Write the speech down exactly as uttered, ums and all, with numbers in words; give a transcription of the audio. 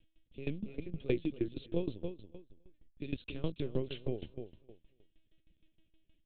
Him I can place at your disposal. It is Count de Rochefort.